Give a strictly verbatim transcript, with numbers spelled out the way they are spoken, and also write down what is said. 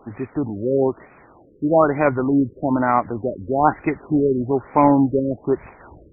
It just didn't work. We already have the leads coming out. They've got gaskets here, these little foam gaskets.